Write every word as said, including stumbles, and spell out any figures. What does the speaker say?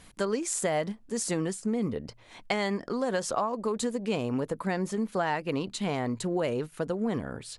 The least said, the soonest mended, and let us all go to the game with a crimson flag in each hand to wave for the winners.